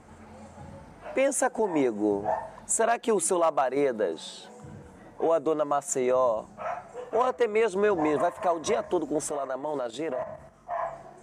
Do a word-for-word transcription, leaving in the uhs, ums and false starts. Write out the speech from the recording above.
Pensa comigo, será que o seu Labaredas, ou a dona Maceió, ou até mesmo eu mesmo, vai ficar o dia todo com o celular na mão, na gira?